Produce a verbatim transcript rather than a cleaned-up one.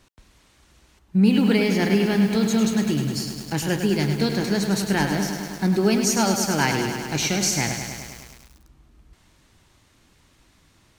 Mil obrers arriben tots els matins, es retiren totes les vesprades, enduent-se el salari, això és cert.